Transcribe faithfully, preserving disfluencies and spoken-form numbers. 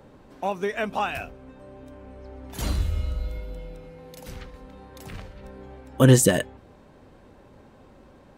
of the Empire. What is that?